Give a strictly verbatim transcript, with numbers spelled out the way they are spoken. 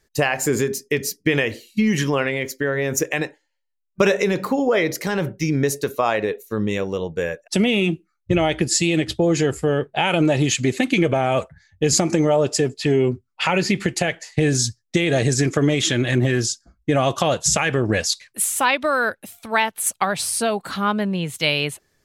taxes. It's it's been a huge learning experience. And it, but in a cool way, it's kind of demystified it for me a little bit. To me, you know, I could see an exposure for Adam that he should be thinking about is something relative to how does he protect his data, his information, and his, you know, I'll call it cyber risk. Cyber threats are so common these days.